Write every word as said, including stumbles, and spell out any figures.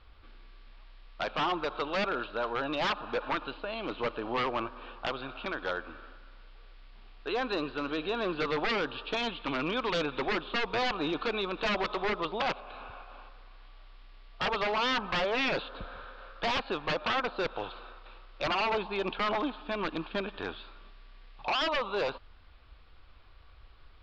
I found that the letters that were in the alphabet weren't the same as what they were when I was in kindergarten. The endings and the beginnings of the words changed them and mutilated the words so badly you couldn't even tell what the word was left. I was alarmed by aorist, passive by participles, and always the internal infinitives. All of this